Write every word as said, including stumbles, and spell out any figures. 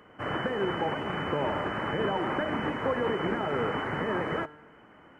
del momento, el auténtico y original, el